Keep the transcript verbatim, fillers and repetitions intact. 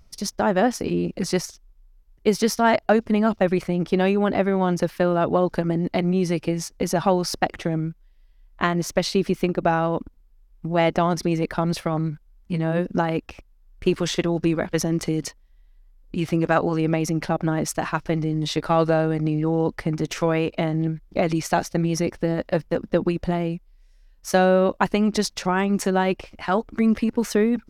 it's just diversity. It's just, it's just like opening up everything. You know, you want everyone to feel like welcome, and, and music is, is a whole spectrum. And especially if you think about where dance music comes from, you know, like people should all be represented. You think about all the amazing club nights that happened in Chicago and New York and Detroit, and at least that's the music that of, that, that we play. So I think just trying to like help bring people through